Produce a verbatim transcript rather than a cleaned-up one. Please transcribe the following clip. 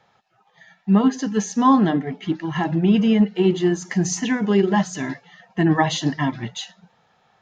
Most of the small-numbered people have median ages considerably lesser than Russian average.